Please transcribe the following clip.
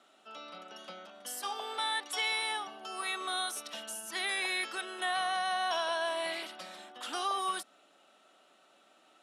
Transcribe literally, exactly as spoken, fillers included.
So my dear, we must say goodnight. Close